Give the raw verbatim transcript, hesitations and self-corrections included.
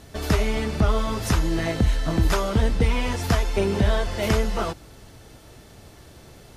I'm gonna dance like ain't nothing wrong.